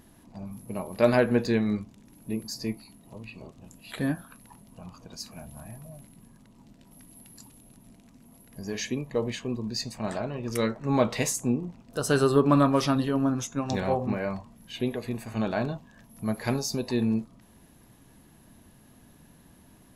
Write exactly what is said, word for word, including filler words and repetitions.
Ähm, genau, und dann halt mit dem linken Stick, glaube ich, oder nicht. Okay. Oder macht er das von alleine? Also er schwingt, glaube ich, schon so ein bisschen von alleine. Und ich soll nur mal testen. Das heißt, das wird man dann wahrscheinlich irgendwann im Spiel auch noch ja, brauchen. Ja, ja. Schwingt auf jeden Fall von alleine. Man kann es mit den